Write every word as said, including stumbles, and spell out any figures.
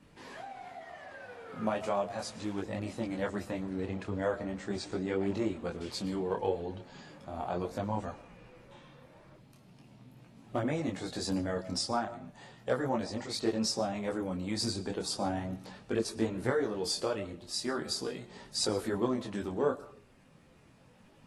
My job has to do with anything and everything relating to American entries for the O E D, whether it's new or old. Uh, I look them over. My main interest is in American slang. Everyone is interested in slang, everyone uses a bit of slang, but it's been very little studied seriously. So if you're willing to do the work,